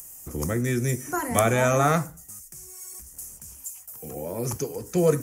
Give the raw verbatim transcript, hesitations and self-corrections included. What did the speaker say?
Fogom megnézni. Barella. Barella. Ó, az Tor